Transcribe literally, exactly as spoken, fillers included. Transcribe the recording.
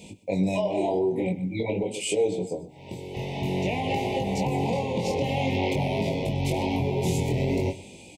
And then now we're going to be doing a bunch of shows with them. Down at the taco stand.